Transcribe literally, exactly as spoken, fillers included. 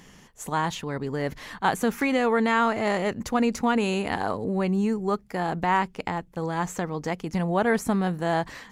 slash where we live. Uh, so, Frida, we're now at twenty twenty. Uh, when you look uh, back at the last several decades, you know, what are some of the